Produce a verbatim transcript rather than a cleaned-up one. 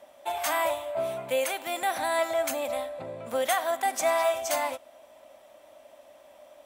तेरे बिना हाल मेरा बुरा होता जाए जाए।